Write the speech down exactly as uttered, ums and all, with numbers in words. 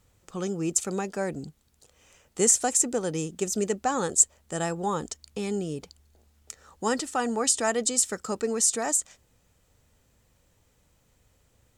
pulling weeds from my garden. This flexibility gives me the balance that I want and need. Want to find more strategies for coping with stress?